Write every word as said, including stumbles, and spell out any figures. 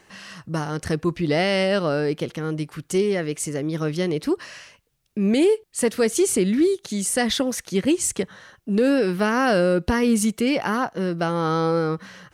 bah, très populaire, euh, et quelqu'un d'écouté, avec ses amis reviennent et tout. Mais cette fois-ci, c'est lui qui, sachant ce qu'il risque, ne va euh, pas hésiter à euh, ben,